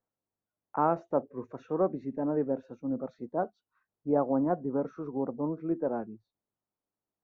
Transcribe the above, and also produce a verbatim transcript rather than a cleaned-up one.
Ha estat professora visitant a diverses universitats i ha guanyat diversos guardons literaris.